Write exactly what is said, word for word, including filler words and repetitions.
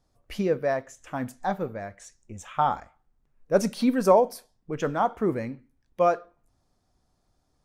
P of x times f of x is high. That's a key result, which I'm not proving, but